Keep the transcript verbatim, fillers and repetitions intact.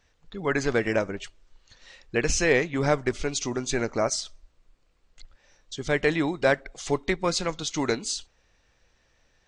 Okay, what is a weighted average? Let us say you have different students in a class. So if I tell you that forty percent of the students